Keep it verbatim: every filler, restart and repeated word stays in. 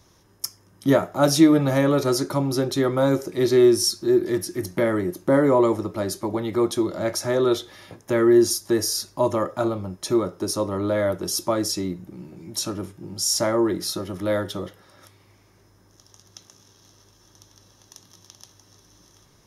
yeah, as you inhale it, as it comes into your mouth, it is it, it's it's berry. It's berry all over the place. But when you go to exhale it, there is this other element to it, this other layer, this spicy, sort of soury sort of layer to it.